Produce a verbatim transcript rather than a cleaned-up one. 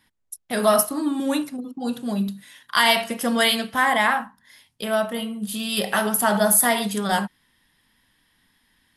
Eu gosto muito, muito, muito, muito. A época que eu morei no Pará, eu aprendi a gostar do açaí de lá.